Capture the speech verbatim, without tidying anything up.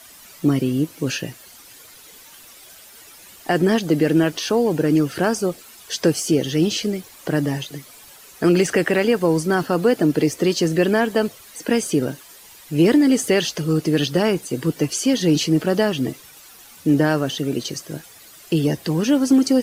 Марии Буше. Однажды Бернард Шоу обронил фразу, что все женщины продажны. Английская королева, узнав об этом при встрече с Бернардом, спросила: «Верно ли, сэр, что вы утверждаете, будто все женщины продажны?» «Да, Ваше Величество». «И я тоже», — возмутилась